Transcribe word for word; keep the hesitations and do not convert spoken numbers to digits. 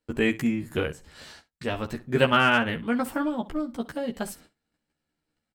vou ter que coisa. Já vou ter que gramar, mas não faz mal, pronto, ok, está-se.